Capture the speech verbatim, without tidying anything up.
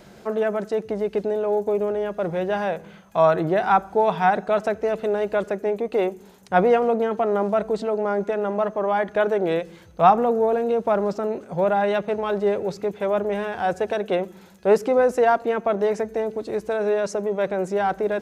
यहाँ पर चेक कीजिए कितने लोगों को इन्होंने यहाँ पर भेजा है, और ये आपको हायर कर सकते हैं या फिर नहीं कर सकते हैं, क्योंकि अभी हम लोग यहाँ पर नंबर कुछ लोग मांगते हैं, नंबर प्रोवाइड कर देंगे तो आप लोग बोलेंगे प्रमोशन हो रहा है या फिर मान लीजिए उसके फेवर में है ऐसे करके। तो इसकी वजह से आप यहाँ पर देख सकते हैं कुछ इस तरह से सभी वैकेंसियाँ आती रहती